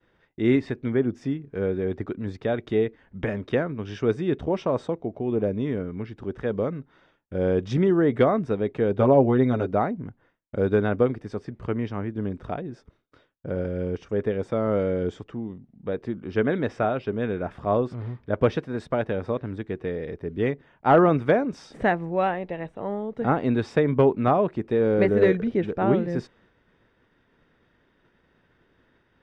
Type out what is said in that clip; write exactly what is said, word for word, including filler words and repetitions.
et cet nouvel outil euh, d'écoute musicale qui est Bandcamp. Donc j'ai choisi trois chansons qu'au cours de l'année, euh, moi j'ai trouvé très bonnes. Euh, Jimmy Ray Guns avec euh, Dollar Waiting on a Dime, euh, d'un album qui était sorti le premier janvier deux mille treize. Euh, je trouvais intéressant, euh, surtout, ben, j'aimais le message, j'aimais la, la phrase. Mm-hmm. La pochette était super intéressante, la musique était, était bien. Aaron Vance. Sa voix intéressante. Hein, In the Same Boat Now, qui était... Euh, Mais le, c'est de lui que je le, parle. Oui, c'est